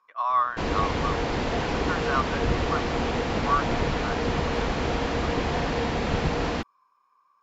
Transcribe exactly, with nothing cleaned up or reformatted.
are not well. It turns out that